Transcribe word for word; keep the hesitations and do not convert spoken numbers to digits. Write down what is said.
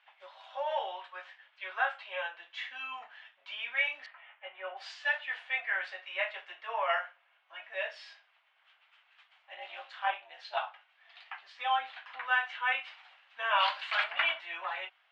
You'll hold with your left hand the two D-rings, and you'll set your fingers at the edge of the door like this, and then you'll tighten this up. You see how I pull that tight? Now, if I need to, I